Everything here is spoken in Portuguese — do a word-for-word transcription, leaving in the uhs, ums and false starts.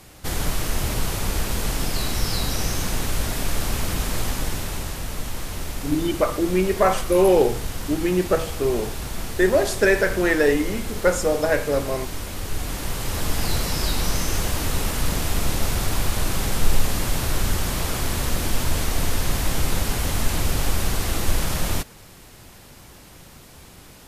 O mini, o mini pastor, o mini pastor. Teve umas treta com ele aí que o pessoal tá reclamando.